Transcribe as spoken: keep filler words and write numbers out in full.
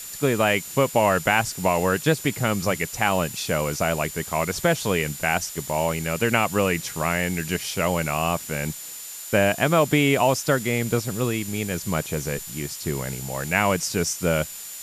basically like football or basketball, where it just becomes like a talent show, as I like to call it, especially in basketball. You know, they're not really trying, they're just showing off. And the M L B All-Star Game doesn't really mean as much as it used to anymore. Now it's just the